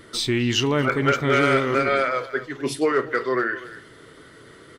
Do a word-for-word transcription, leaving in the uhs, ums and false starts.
И желаем, конечно же... В таких условиях, в которых